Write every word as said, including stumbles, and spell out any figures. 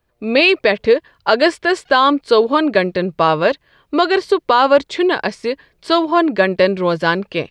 مئی پیٹھٕ اگستس تام ژۄوہن گنٹن پاور مگر سُہ پاور چھُنہٕ اسہِ ژۄوہن گنٹن روزان کینٛہہ۔